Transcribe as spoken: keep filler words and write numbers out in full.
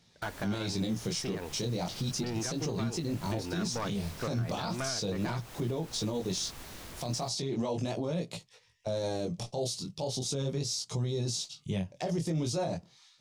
Amazing infrastructure. They had heated, central heated in houses, and baths and aqueducts and all this fantastic road network, uh, postal, postal service, couriers. Yeah, everything was there.